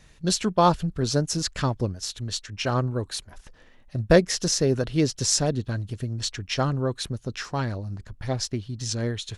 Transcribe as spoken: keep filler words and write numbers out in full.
Mister Boffin presents his compliments to Mister John Rokesmith, and begs to say that he has decided on giving Mister John Rokesmith a trial in the capacity he desires to